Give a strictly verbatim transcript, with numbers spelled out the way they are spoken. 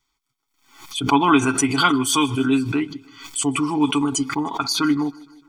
Cependant, les intégrales au sens de Lebesgue sont toujours automatiquement absolument